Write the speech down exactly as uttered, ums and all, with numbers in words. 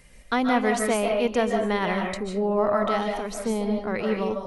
I never say it doesn't matter to war or death or sin or evil.